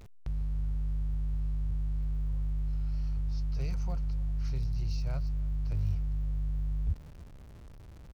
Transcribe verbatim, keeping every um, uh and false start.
staffорд шестьдесят три